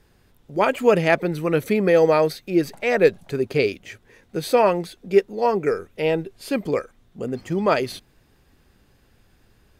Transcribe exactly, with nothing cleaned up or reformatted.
Watch what happens when a female mouse is added to the cage. The songs get longer and simpler when the two mice